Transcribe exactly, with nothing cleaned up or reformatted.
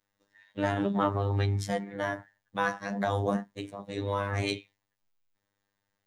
Là lúc mà vợ mình sinh, a, ba tháng đầu á, thì có người ngoài.